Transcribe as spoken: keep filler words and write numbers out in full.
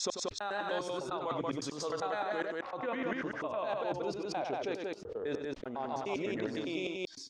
So, so now this is how I'm going to do this. Is on T